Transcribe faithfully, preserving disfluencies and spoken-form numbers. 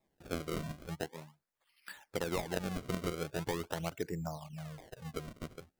eh, un poco. Pero yo, obviamente, desde el punto de vista de marketing, no, no, no